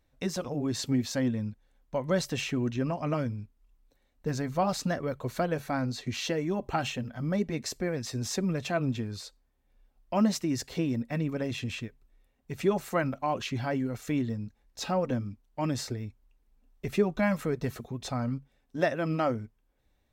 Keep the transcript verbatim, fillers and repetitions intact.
isn't always smooth sailing, but rest assured you're not alone. There's a vast network of fellow fans who share your passion and may be experiencing similar challenges. Honesty is key in any relationship. If your friend asks you how you are feeling, tell them honestly. If you're going through a difficult time, let them know.